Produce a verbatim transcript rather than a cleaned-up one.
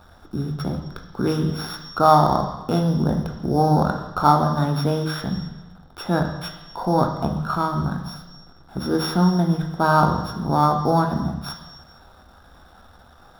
Egypt, Greece, Gaul, England, war, colonization, church, court, and commerce. As with so many flowers, wall ornaments,